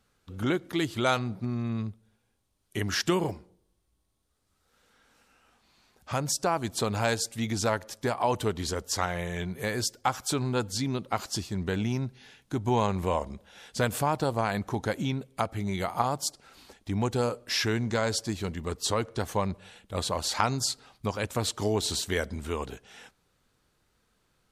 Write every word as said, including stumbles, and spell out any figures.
glücklich landen im Sturm. Hans Davidson heißt, wie gesagt, der Autor dieser Zeilen. Er ist achtzehnhundertsiebenundachtzig in Berlin geboren worden. Sein Vater war ein kokainabhängiger Arzt, die Mutter schöngeistig und überzeugt davon, dass aus Hans noch etwas Großes werden würde.